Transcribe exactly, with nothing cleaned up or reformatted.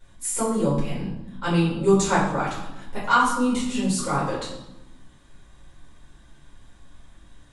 Sell your pen, I mean your typewriter, by asking you to transcribe it.